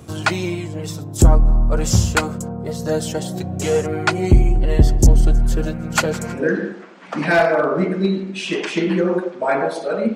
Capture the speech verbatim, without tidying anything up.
These needs to talk or the show. It's that stress to get me, and it's closer to the chest. We have our weekly Shady Oak Bible study.